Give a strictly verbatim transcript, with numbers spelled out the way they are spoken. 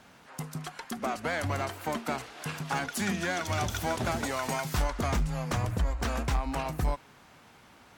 Babe, motherfucker. Auntie, yeah, motherfucker. You're a motherfucker. I'm a fucker.